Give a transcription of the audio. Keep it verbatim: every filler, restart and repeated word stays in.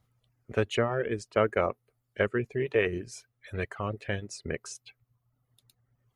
The jar is dug up every three days and the contents mixed.